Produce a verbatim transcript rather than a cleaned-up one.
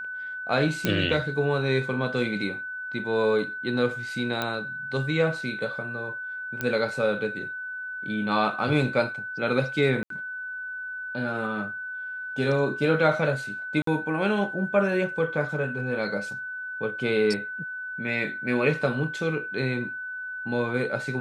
Ahí sí Mm, trabajé como de formato híbrido. Tipo, yendo a la oficina dos días y trabajando desde la casa tres días. Y no, a mí me encanta. La verdad es que ah, quiero, quiero trabajar así. Tipo, por lo menos un par de días poder trabajar desde la casa. Porque me, me molesta mucho eh, mover, así como